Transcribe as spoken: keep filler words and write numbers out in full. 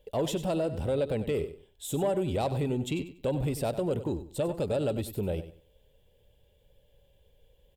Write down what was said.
ఔషధాల ధరల కంటే సుమారు యాభై నుంచి తొంభై శాతం వరకు చౌకగా లభిస్తున్నాయి.